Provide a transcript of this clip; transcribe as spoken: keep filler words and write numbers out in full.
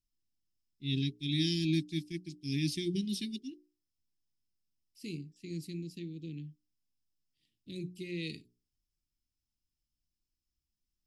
Y en la actualidad el Street Fighter todavía sigue viendo seis botones. Sí, siguen siendo seis botones. Aunque